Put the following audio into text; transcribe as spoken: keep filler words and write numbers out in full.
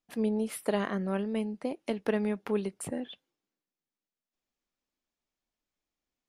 Administra anualmente el Premio Pulitzer.